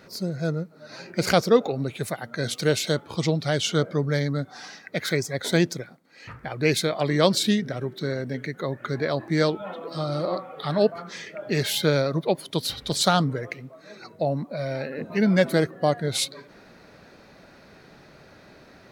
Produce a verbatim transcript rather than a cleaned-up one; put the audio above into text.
te hebben. Het gaat er ook om dat je vaak stress hebt, gezondheidsproblemen, et cetera, et cetera. Nou, deze alliantie, daar roept uh, denk ik ook de L P L uh, aan op, is, uh, roept op tot, tot samenwerking. Om uh, in een netwerkpartners